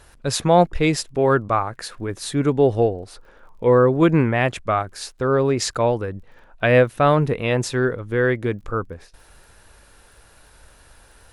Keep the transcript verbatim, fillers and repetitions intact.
A small pasteboard box with suitable holes, or a wooden matchbox thoroughly scalded, I have found to answer a very good purpose.